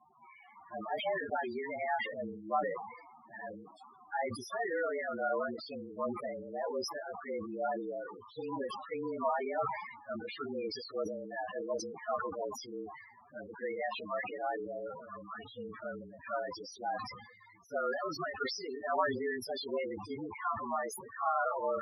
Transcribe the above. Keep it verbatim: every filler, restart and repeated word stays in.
Um, I had it about a year and a half and loved it. Um, I decided early on that I wanted to change one thing, and that was to upgrade the audio. It came with premium audio, um, but for me it just wasn't enough. It wasn't comparable to uh, the great aftermarket audio um, I came from in the car I just left. So that was my pursuit. I wanted to do it in such a way that didn't compromise the car or